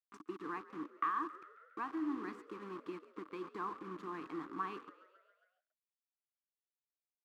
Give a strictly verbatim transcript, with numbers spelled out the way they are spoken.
to be direct and ask, rather than risk giving a gift that they don't enjoy and that might